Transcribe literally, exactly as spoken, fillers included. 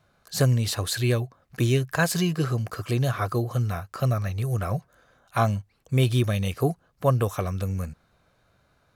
जोंनि सावस्रियाव बेयो गाज्रि गोहोम खोख्लैनो हागौ होन्ना खोनानायनि उनाव आं मेगी बायनायखौ बन्द खालामदोंमोन।